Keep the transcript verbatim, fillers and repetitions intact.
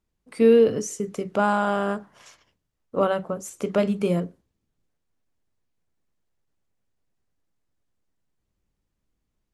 que c'était pas, voilà quoi, c'était pas l'idéal.